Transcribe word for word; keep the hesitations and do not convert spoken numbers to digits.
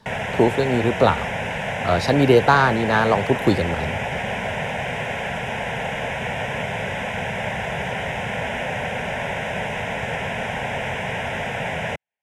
proof เรื่องนี้หรือเปล่าเออฉันมี data นี้นะลองพูดคุยกันไหม